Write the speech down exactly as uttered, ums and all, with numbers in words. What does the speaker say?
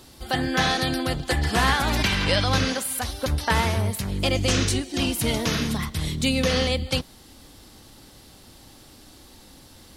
And running with the crowd, you're the one to sacrifice anything to please him. Do you really think